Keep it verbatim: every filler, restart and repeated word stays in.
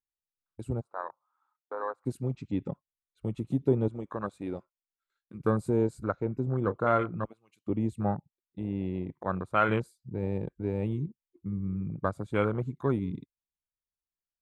Es un estado, pero es que es muy chiquito. Es muy chiquito y no es muy conocido. Entonces, la gente es muy local, no ves mucho turismo y cuando sales de, de ahí, mm, vas a Ciudad de México y